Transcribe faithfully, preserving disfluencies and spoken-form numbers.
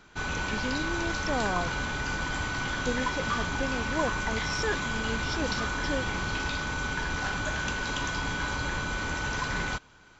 Is there any more dog? Then if it had been a wolf, I certainly should have killed him.